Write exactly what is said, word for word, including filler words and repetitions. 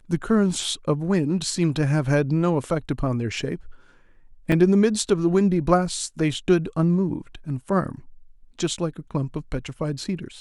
The currents of wind seemed to have had no effect upon their shape, and in the midst of the windy blasts they stood unmoved and firm, just like a clump of petrified cedars.